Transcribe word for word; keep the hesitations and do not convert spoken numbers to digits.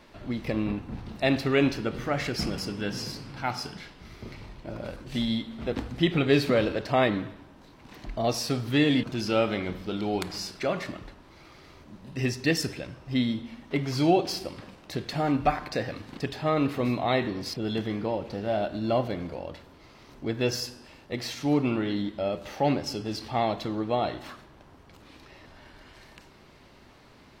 we can enter into the preciousness of this passage. Uh, the, the people of Israel at the time are severely deserving of the Lord's judgment, his discipline. He exhorts them to turn back to him, to turn from idols to the living God, to their loving God, with this extraordinary uh, promise of his power to revive.